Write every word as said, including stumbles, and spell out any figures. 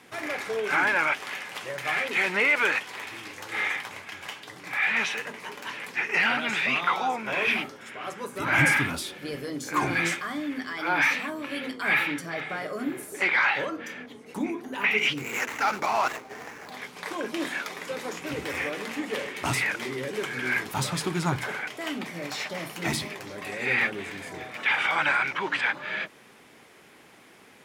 Nein, aber der Nebel, der ist irgendwie komisch. Wie meinst du das? Wir wünschen Ihnen allen einen schaurigen Aufenthalt bei uns. Egal. Und guten Appetit. Ich gehe jetzt an Bord. So, gut. Dann verschwinde ich jetzt meine Küche. Was? Was hast du gesagt? Danke, Steffen. Essi. Da vorne am Bug, da.